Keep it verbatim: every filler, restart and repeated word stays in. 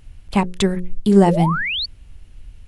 Chapter eleven.